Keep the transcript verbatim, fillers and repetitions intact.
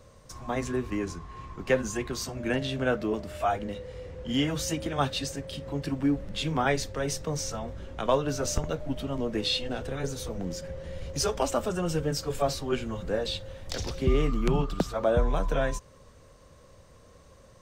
com mais leveza. Eu quero dizer que eu sou um grande admirador do Fagner e eu sei que ele é um artista que contribuiu demais para a expansão, a valorização da cultura nordestina através da sua música. E se eu posso estar fazendo os eventos que eu faço hoje no Nordeste, é porque ele e outros trabalharam lá atrás